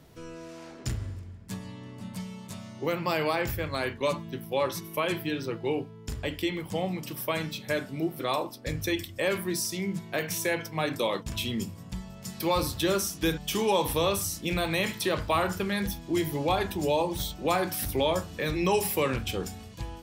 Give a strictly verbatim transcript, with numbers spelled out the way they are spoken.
When my wife and I got divorced five years ago, I came home to find she had moved out and taken everything except my dog, Jimmy. It was just the two of us in an empty apartment with white walls, white floor and no furniture.